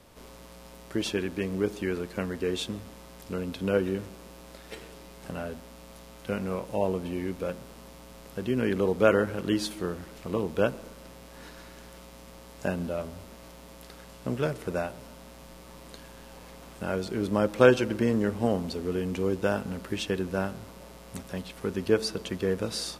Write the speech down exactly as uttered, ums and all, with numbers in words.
appreciated being with you as a congregation, learning to know you. And I don't know all of you, but I do know you a little better, at least for a little bit. And um, I'm glad for that. I was, it was my pleasure to be in your homes. I really enjoyed that and appreciated that. And thank you for the gifts that you gave us.